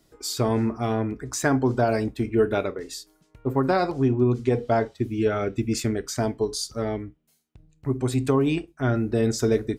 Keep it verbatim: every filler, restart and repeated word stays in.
some um, example data into your database. So for that, we will get back to the uh, Divisium examples um, repository and then select the